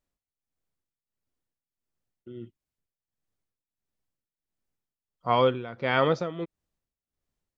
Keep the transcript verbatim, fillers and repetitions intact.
مم. هقول لك يعني مثلا ممكن